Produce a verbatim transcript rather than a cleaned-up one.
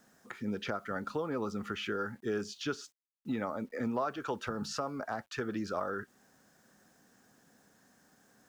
in the chapter on colonialism for sure, is just, you know, in, in logical terms, some activities are